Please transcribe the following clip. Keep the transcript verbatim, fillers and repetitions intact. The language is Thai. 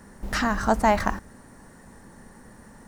ค่ะเข้าใจค่ะ